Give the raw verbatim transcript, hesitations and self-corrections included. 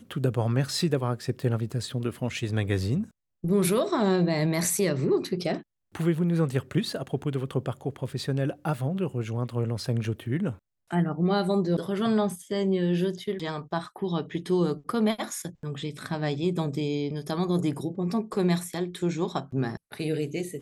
Tout d'abord, merci d'avoir accepté l'invitation de Franchise Magazine. Bonjour, euh, bah, merci à vous en tout cas. Pouvez-vous nous en dire plus à propos de votre parcours professionnel avant de rejoindre l'enseigne Jotule ? Alors moi, avant de rejoindre l'enseigne Jotule, j'ai un parcours plutôt euh, commerce. Donc j'ai travaillé dans des, notamment dans des groupes en tant que commercial toujours. Ma priorité, c'était